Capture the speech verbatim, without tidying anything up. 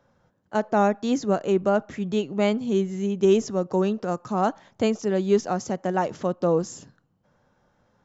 authorities were able predict when hazy days were going to occur thanks to the use of satellite photos